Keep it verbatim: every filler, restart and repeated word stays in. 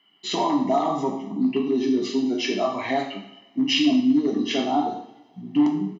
só andava em todas as direções, atirava reto, não tinha mira, não tinha nada. Dum,